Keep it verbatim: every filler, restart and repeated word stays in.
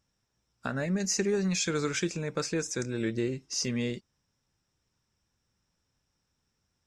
Она имеет серьезнейшие разрушительные последствия для людей, семей.